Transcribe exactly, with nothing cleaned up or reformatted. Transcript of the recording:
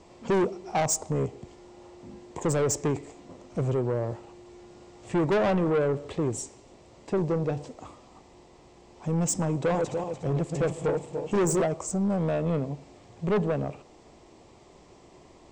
He asked me, because I speak everywhere, if you go anywhere, please tell them that I miss my daughter. I left her for, he is like Zimmerman, you know, breadwinner.